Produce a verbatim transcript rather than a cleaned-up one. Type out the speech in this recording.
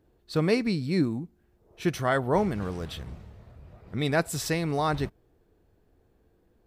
So maybe you should try Roman religion. I mean, that's the same logic.